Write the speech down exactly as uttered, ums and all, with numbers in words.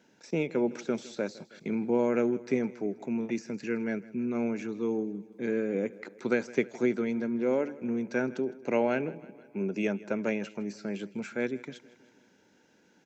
Sim, acabou por ser um sucesso. Embora o tempo, como disse anteriormente, não ajudou uh, a que pudesse ter corrido ainda melhor, no entanto, para o ano, mediante também as condições atmosféricas,